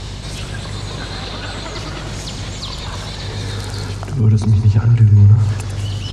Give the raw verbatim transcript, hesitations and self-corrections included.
Du würdest mich nicht anlügen, oder?